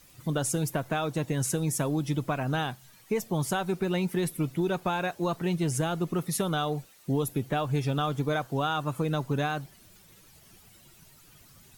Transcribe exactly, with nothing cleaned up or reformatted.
Fundação Estatal de Atenção em Saúde do Paraná, responsável pela infraestrutura para o aprendizado profissional. O Hospital Regional de Guarapuava foi inaugurado